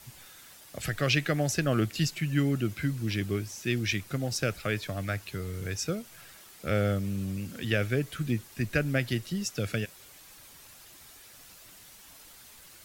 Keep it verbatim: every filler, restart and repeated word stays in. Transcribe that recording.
Enfin, quand j'ai commencé dans le petit studio de pub où j'ai bossé, où j'ai commencé à travailler sur un Mac euh, S E, il euh, y avait tout des, des tas de maquettistes. Enfin,